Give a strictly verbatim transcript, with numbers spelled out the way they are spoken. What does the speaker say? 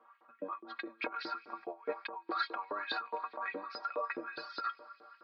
The most interesting boy told the stories of the famous alchemists.